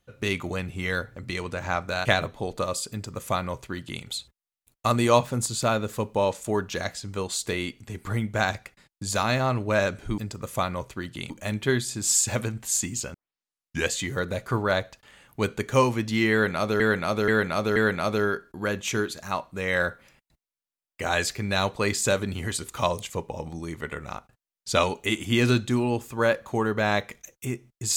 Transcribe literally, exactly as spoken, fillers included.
a big win here and be able to have that catapult us into the final three games. On the offensive side of the football for Jacksonville State, they bring back Zion Webb, who into the final three games, who enters his seventh season. Yes, you heard that correct. With the COVID year and other and other and other and other red shirts out there, guys can now play seven years of college football, believe it or not. So it, he is a dual threat quarterback. It is